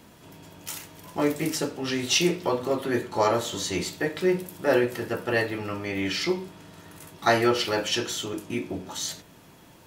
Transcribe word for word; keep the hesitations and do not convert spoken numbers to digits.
Moji pizza pužići od gotovih kora su se ispekli, verujte da predivno mirišu, a još lepšeg su i ukusa.